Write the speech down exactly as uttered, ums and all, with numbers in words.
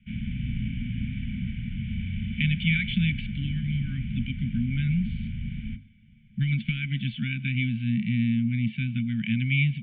And if you actually explore more of the book of Romans, Romans five, we just read that he was, uh, when he says that we were enemies,